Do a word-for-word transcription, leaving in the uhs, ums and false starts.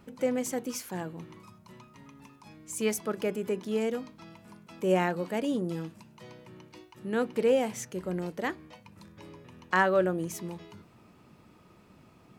te me satisfago. Si es porque a ti te quiero, te hago cariño. No creas que con otra hago lo mismo.